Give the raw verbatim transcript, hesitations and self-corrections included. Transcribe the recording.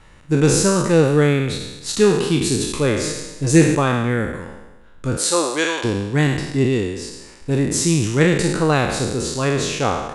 The Basilica of Reims still keeps its place as if by a miracle, but so riddled and rent it is that it seems ready to collapse at the slightest shock.